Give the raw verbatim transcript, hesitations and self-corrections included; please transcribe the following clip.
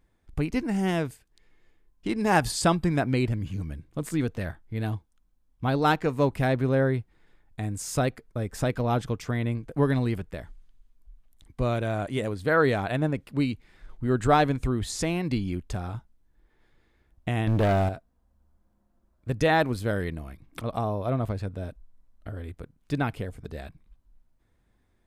but he didn't have he didn't have something that made him human. Let's leave it there, you know? My lack of vocabulary and psych like psychological training, we're going to leave it there. But uh, yeah, it was very odd. And then the, we we were driving through Sandy, Utah, and uh, the dad was very annoying. I'll, I'll, I don't know if I said that already, but did not care for the dad.